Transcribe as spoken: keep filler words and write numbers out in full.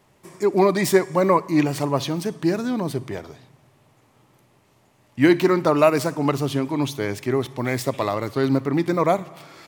Uno dice, bueno, ¿y la salvación se pierde o no se pierde? Y hoy quiero entablar esa conversación con ustedes, quiero exponer esta palabra. Entonces, ¿me permiten orar?